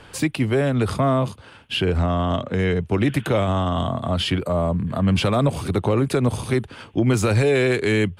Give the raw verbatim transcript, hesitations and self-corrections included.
שיא כיוון לכך שהפוליטיקה, הממשלה הנוכחית, הקואליציה הנוכחית, הוא מזהה